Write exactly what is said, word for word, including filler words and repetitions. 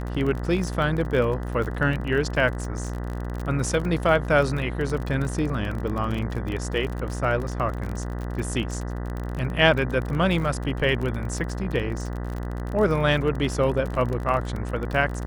he would please find a bill for the current year's taxes on the seventy-five thousand acres of Tennessee land belonging to the estate of Silas Hawkins, deceased, and added that the money must be paid within sixty days, or the land would be sold at public auction for the tax